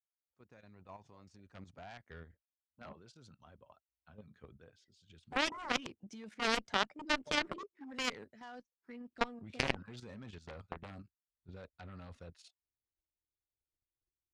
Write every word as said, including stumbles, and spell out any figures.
put that in Rodolfo and see who comes back, or no, this isn't my bot. I didn't code this. This is just me. Wait, do you feel like talking about camping? How many, how is spring going? We can. There's the images though. They're done. Is that? I don't know if that's.